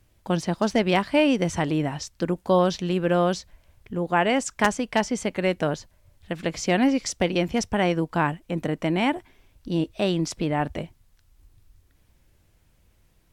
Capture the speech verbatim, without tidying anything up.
consejos de viaje y de salidas, trucos, libros, lugares casi casi secretos, reflexiones y experiencias para educar, entretener y, e inspirarte.